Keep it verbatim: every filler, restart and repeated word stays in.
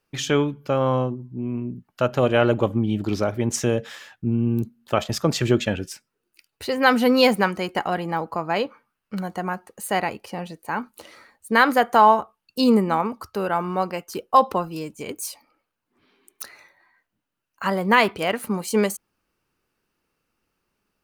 to ta teoria legła w mi w gruzach, więc właśnie skąd się wziął Księżyc? Przyznam, że nie znam tej teorii naukowej na temat sera i Księżyca. Znam za to inną, którą mogę Ci opowiedzieć, ale najpierw musimy